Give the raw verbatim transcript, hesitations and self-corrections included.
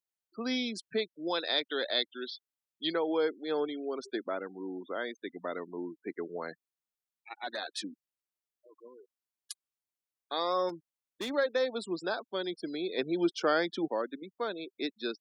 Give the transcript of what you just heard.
Please pick one actor or actress. You know what? We don't even want to stick by them rules. I ain't sticking by them rules. Picking one. I, I got two. Oh, go ahead. Um, D. Ray Davis was not funny to me, and he was trying too hard to be funny. It just